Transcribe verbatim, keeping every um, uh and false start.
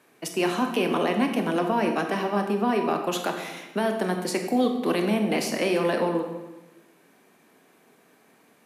ja hakemalla ja näkemällä vaivaa. Tähän vaatii vaivaa, koska välttämättä se kulttuuri mennessä ei ole ollut